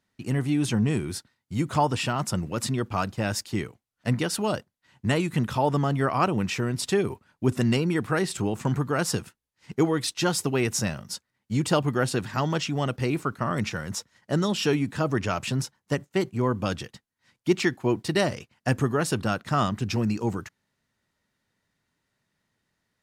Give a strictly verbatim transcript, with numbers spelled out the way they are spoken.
Interviews or news, you call the shots on what's in your podcast queue. And guess what? Now you can call them on your auto insurance too, with the Name Your Price tool from Progressive. It works just the way it sounds. You tell Progressive how much you want to pay for car insurance, and they'll show you coverage options that fit your budget. Get your quote today at progressive dot com to join the over